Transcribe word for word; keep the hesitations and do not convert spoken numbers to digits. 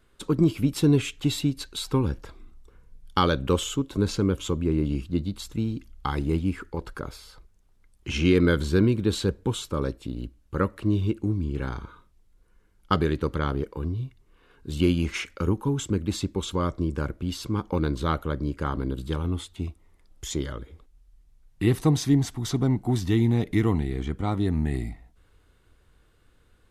od nich více než tisíc sto let. Ale dosud neseme v sobě jejich dědictví a jejich odkaz. Žijeme v zemi, kde se po staletí pro knihy umírá. A byli to právě oni, z jejichž rukou jsme kdysi posvátný dar písma, onen základní kámen vzdělanosti, přijali. Je v tom svým způsobem kus dějinné ironie, že právě my,